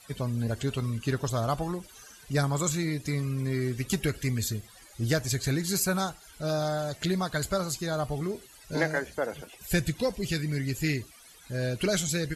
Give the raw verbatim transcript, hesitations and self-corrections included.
ή τον Ηρακλείου, τον κύριο Κώστα Αράπογλου, για να μας δώσει την δική του εκτίμηση για τις εξελίξεις σε ένα ε, κλίμα. Καλησπέρα σας, κύριε Αράπογλου. Ναι, καλησπέρα σας. Θετικό που είχε δημιουργηθεί, ε, τουλάχιστον σε